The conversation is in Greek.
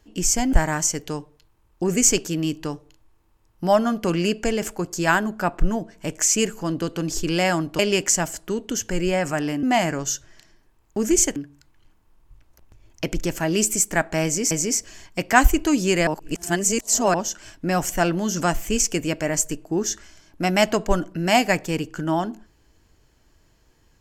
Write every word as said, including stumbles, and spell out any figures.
Ισέν ταράσετο, ουδής εκινήτο. Μόνον το λίπε λευκοκιάνου καπνού εξήρχοντο των χιλέων το έλι εξ αυτού τους περιέβαλεν μέρος. Ουδής εκ... Επικεφαλής της τραπέζης, εκάθιτο γυρεό με οφθαλμούς βαθύς και διαπεραστικούς, με μέτωπον μέγα και ρυκνών,